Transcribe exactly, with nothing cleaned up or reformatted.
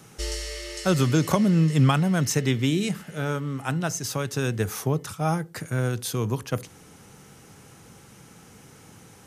Also willkommen in Mannheim am Z D W. Ähm, Anlass ist heute der Vortrag äh, zur Wirtschaft.